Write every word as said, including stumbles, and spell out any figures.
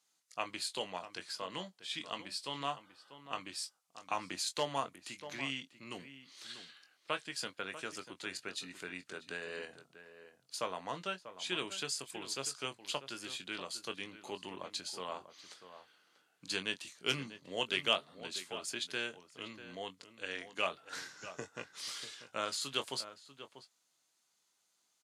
Ambistoma texanum și ambistona, ambist, ambistoma tigrinum. Practic se împerechează cu trei specii diferite de salamandre și reușesc să folosească șaptezeci și doi la sută din codul acestora genetic, în mod egal. Deci folosește în mod egal. Studiul a fost